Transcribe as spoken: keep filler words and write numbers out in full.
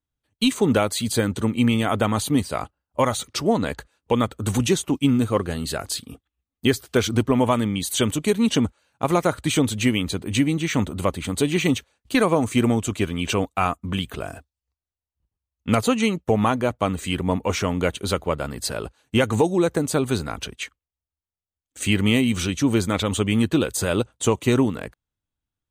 i Fundacji Centrum imienia Adama Smitha oraz członek ponad dwudziestu innych organizacji. Jest też dyplomowanym mistrzem cukierniczym, a w latach tysiąc dziewięćset dziewięćdziesiątym do dwa tysiące dziesiątego kierował firmą cukierniczą A. Blickle. Na co dzień pomaga pan firmom osiągać zakładany cel. Jak w ogóle ten cel wyznaczyć? W firmie i w życiu wyznaczam sobie nie tyle cel, co kierunek.